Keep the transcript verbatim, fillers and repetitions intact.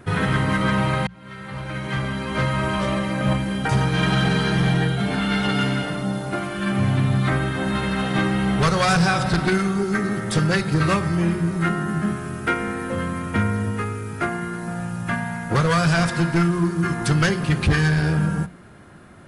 What do I have to do to make you love me? What do I have to do to make you care?